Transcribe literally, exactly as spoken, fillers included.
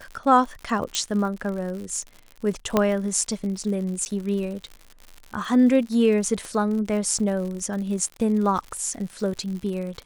cloth couch the monk arose, with toil his stiffened limbs he reared. A hundred years had flung their snows on his thin locks and floating beard.